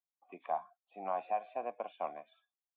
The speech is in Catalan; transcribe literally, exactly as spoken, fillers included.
òptica, sinó a xarxa de persones.